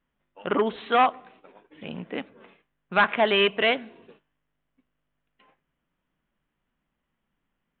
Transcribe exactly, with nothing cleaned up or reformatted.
Russo, sente. Vacca lepre.